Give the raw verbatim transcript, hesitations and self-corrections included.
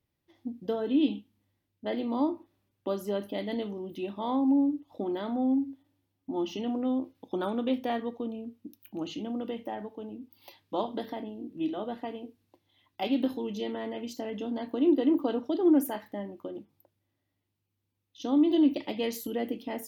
داری، ولی ما با زیاد کردن ورودی هامون خونمون ماشینمون رو خونمون رو بهتر بکنیم، ماشینمون رو بهتر بکنیم، باغ بخریم، ویلا بخریم. اگه به خروجی معنویش توجه نکنیم داریم کار خودمون رو سخت‌تر میکنیم. شما میدونید که اگر صورت کسر